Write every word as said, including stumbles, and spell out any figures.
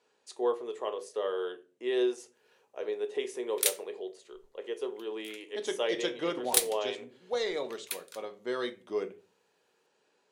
score from the Toronto Star is, I mean, the tasting note definitely holds true. Like, it's a really it's exciting, a, it's a good wine. wine. Just way overscored, but a very good